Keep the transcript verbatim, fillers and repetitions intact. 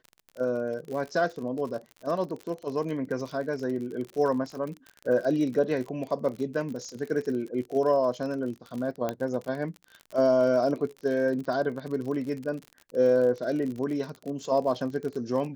آه، وهتساعد في الموضوع ده. يعني انا الدكتور حذرني من كذا حاجه زي ال- الكوره مثلا. آه، قال لي الجري هيكون محبب جدا، بس فكره ال- الكوره عشان الالتحامات وهكذا، فاهم. آه، انا كنت، آه، انت عارف، بحب الفولي جدا. آه، فقال لي الفولي هتكون صعبه عشان فكره الجامب.